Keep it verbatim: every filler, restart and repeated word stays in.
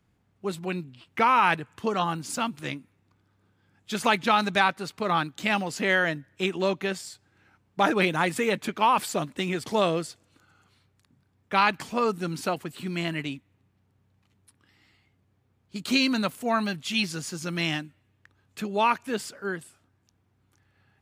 was when God put on something. Just like John the Baptist put on camel's hair and ate locusts. By the way, and Isaiah took off something, his clothes. God clothed himself with humanity. He came in the form of Jesus as a man to walk this earth.